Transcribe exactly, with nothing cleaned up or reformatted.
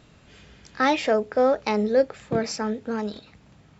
I shall go and look for some money.